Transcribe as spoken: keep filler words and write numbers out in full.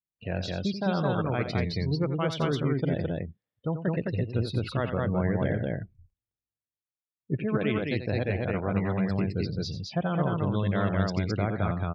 Please head on over to iTunes and leave a five-star review today. Don't forget to hit the subscribe button while you're there. If you're ready to take the headache out of running your landscape business, head on over to million dollar landscaper dot com